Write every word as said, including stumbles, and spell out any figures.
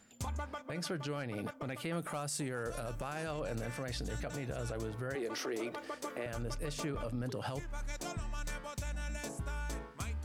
Thanks for joining. When I came across your uh, bio and the information that your company does, I was very intrigued. And this issue of mental health